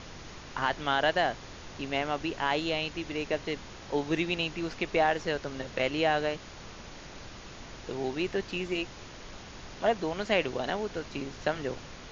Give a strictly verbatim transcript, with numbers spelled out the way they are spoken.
हाथ मारा था कि मैम अभी आई आई थी ब्रेकअप से, उभरी भी नहीं थी उसके प्यार से और तुमने पहले ही आ गए। तो वो भी तो चीज़ एक, मतलब दोनों साइड हुआ ना वो तो चीज़, समझो।